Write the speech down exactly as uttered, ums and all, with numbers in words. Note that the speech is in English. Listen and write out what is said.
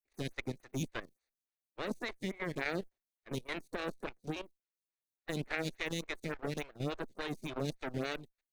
success against the defense. Once they figure it out, and the install's complete, and Kyle Shanahan gets her running all the plays he wants to run,